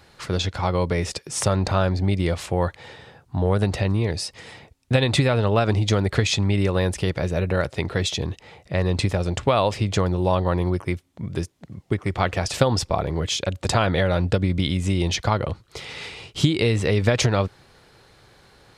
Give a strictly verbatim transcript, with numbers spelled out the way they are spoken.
for the Chicago-based Sun-Times Media for more than ten years. Then in two thousand eleven, he joined the Christian media landscape as editor at Think Christian. And in two thousand twelve, he joined the long-running weekly the weekly podcast Film Spotting, which at the time aired on W B E Z in Chicago. He is a veteran of